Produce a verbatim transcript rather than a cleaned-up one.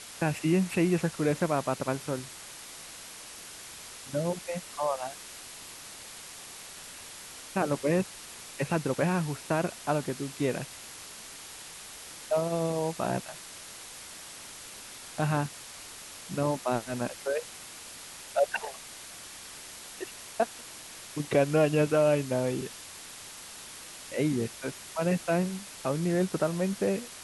Así enseguida se oscurece para, para tapar el sol. No me jodas. O sea, lo puedes, exacto, lo puedes ajustar a lo que tú quieras. No, para. Ajá, no, para nada. Eso es buscando dañar esa vaina, oye. Ey, estos manes están a un nivel totalmente